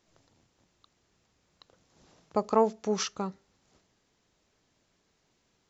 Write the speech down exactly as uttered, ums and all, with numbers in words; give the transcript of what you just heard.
покров пушка